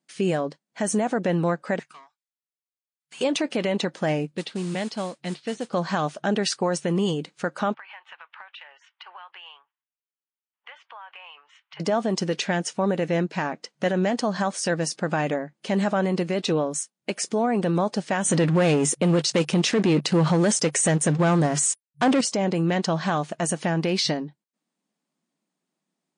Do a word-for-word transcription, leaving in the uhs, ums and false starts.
field has never been more critical. The intricate interplay between mental and physical health underscores the need for comprehensive approaches to well-being. This blog aims to delve into the transformative impact that a mental health service provider can have on individuals, exploring the multifaceted ways in which they contribute to a holistic sense of wellness, understanding mental health as a foundation.